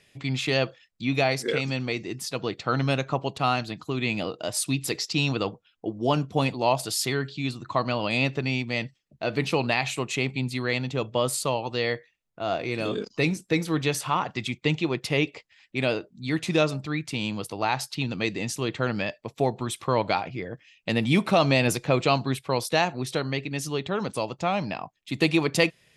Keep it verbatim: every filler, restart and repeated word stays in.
championship. You guys yes. came in, made the N C double A tournament a couple times, including a, a Sweet sixteen with a, a one-point loss to Syracuse with Carmelo Anthony. Man, eventual national champions. You ran into a buzzsaw there. Uh, you know, yes. things things were just hot. Did you think it would take? You know, your two thousand three team was the last team that made the N C double A tournament before Bruce Pearl got here, and then you come in as a coach on Bruce Pearl's staff, and we started making N C double A tournaments all the time now. Do you think it would take